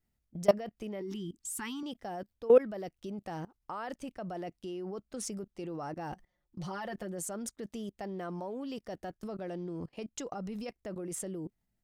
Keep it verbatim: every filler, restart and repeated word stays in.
ಜಗತ್ತಿನಲ್ಲಿ ಸೈನಿಕ ತೋಳ್ಬಲಕ್ಕಿಂತ ಆರ್ಥಿಕ ಬಲಕ್ಕೆ ಒತ್ತು ಸಿಗುತ್ತಿರುವಾಗ ಭಾರತದ ಸಂಸ್ಕೃತಿ ತನ್ನ ಮೌಲಿಕ ತತ್ವಗಳನ್ನು ಹೆಚ್ಚು ಅಭಿವ್ಯಕ್ತಗೊಳಿಸಲು